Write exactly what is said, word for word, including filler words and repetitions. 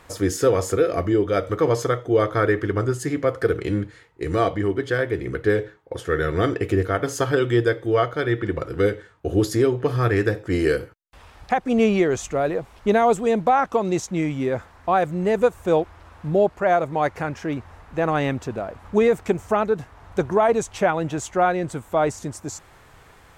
විස්ස වසර අභියෝගාත්මක වසරක් වූ ආකාරය පිළිබඳ සිහිපත් කරමින් එම අභියෝග ජය ගැනීමට ඕස්ට්‍රේලියානුවන් එකිනෙකාට සහයෝගය දක්වූ ආකාරය පිළිබඳව ඔහු සිය උපහාරය දැක්වීය. Happy New Year, Australia. You know, as we embark on this new year, I have never felt more proud of my country than I am today. We have confronted the greatest challenge Australians have faced since the